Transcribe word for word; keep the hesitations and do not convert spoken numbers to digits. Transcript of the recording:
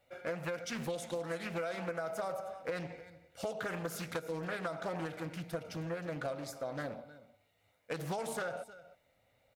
Այն վերջի ոսկորների վրայի մնացած այն փոքր մսի կտորներն անգամ երկնքի թռչուններն են գալիս տանեն։ Այդ որսը